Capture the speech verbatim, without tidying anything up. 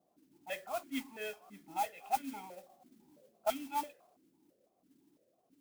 My God gives me is like a candle. Candle